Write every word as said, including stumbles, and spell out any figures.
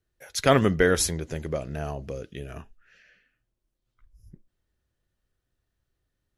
It's kind of embarrassing to think about now, but, you know.